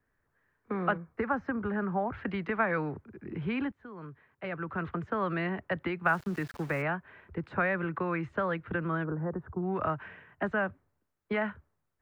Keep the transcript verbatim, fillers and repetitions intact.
Mm. Og det var simpelthen hårdt, fordi det var jo hele tiden, at jeg blev konfronteret med, at det ikke var, som det skulle være. Det tøj, jeg ville gå i, sad ikke på den måde, jeg ville have det skulle. Og altså, ja,